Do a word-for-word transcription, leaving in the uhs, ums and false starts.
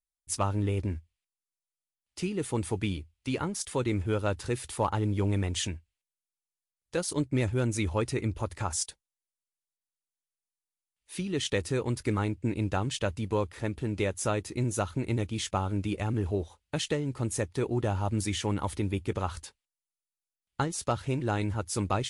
Zwarenläden. Telefonphobie, die Angst vor dem Hörer trifft vor allem junge Menschen. Das und mehr hören Sie heute im Podcast. Viele Städte und Gemeinden in Darmstadt-Dieburg krempeln derzeit in Sachen Energiesparen die Ärmel hoch, erstellen Konzepte oder haben sie schon auf den Weg gebracht. Alsbach-Hähnlein hat zum Beispiel